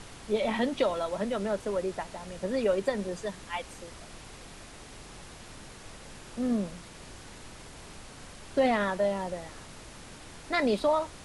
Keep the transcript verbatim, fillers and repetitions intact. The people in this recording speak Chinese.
也很久了，我很久没有吃维力炸酱面，可是有一阵子是很爱吃的。嗯，对啊，对啊，对啊。那你说